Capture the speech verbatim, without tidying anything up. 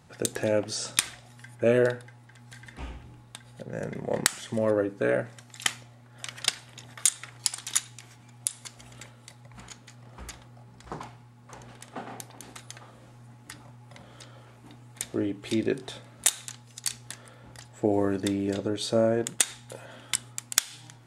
with the tabs there, and then once more right there. Repeat it for the other side.